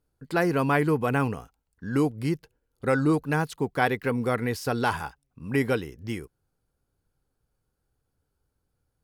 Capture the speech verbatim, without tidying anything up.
लाई रमाइलो बनाउन लोकगीत र लोकनाचको कार्यक्रम गर्ने सल्लाह मृगले दियो।